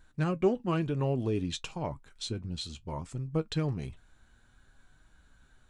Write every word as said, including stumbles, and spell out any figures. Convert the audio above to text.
"Now, don't mind an old lady's talk," said Missus Boffin, "but tell me,